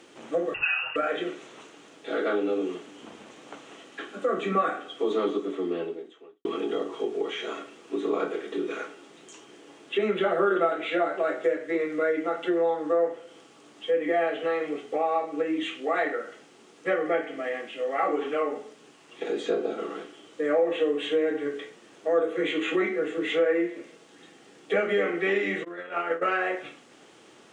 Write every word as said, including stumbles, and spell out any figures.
Badger? Yeah, I got another one. I thought you might. Suppose I was looking for a man to make twenty-two hundred yard Cold War shot. Who's alive that could do that? James, I heard about a shot like that being made not too long ago. Said the guy's name was Bob Lee Swagger. Never met the man, so I wouldn't know. Yeah, they said that, all right. They also said that artificial sweeteners were safe. W M Ds were in Iraq.